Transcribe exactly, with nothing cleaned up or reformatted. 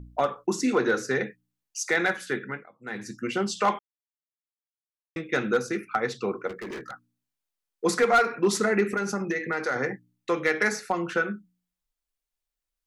और उसी वजह से स्कैनफ स्टेटमेंट अपना एग्जीक्यूशन स्टॉप के अंदर सिर्फ हाई स्टोर करके देता है। उसके बाद दूसरा डिफरेंस हम देखना चाहे तो गेटएस फंक्शन